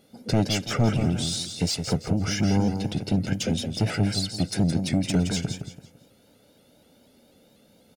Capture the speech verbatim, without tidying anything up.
The H produce is proportional to the temperature difference between the two junctions.